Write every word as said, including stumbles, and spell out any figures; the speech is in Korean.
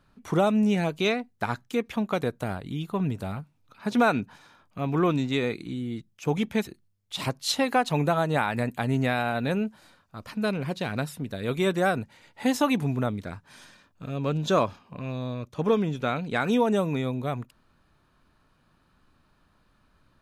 불합리하게 낮게 평가됐다 이겁니다. 하지만 물론 이제 이 조기 폐쇄 자체가 정당하냐 아니냐는 판단을 하지 않았습니다. 여기에 대한 해석이 분분합니다. 먼저 더불어민주당 양이원영 의원과 함께